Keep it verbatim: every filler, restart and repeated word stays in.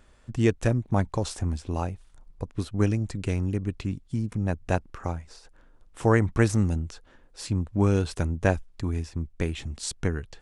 The attempt might cost him his life, but was willing to gain liberty even at that price, for imprisonment seemed worse than death to his impatient spirit.